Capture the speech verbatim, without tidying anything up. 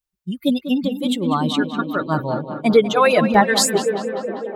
You can individualize your comfort level and enjoy a better sleep.